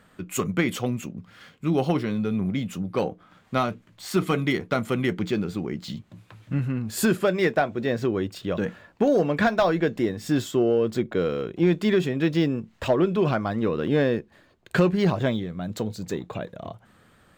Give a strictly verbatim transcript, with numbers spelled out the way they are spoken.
准备充足。如果候选人的努力足够，那是分裂，但分裂不见得是危机。嗯哼，是分裂，但不见得是危机哦。对。不过我们看到一个点是说，这个因为第六选最近讨论度还蛮有的，因为柯 P 好像也蛮重视这一块的啊。